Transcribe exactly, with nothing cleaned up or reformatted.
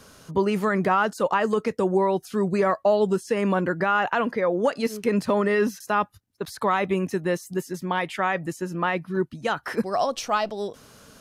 believer in God, so I look at the world through we are all the same under God. I don't care what your skin tone is. Stop subscribing to this. This is my tribe. This is my group. Yuck. We're all tribal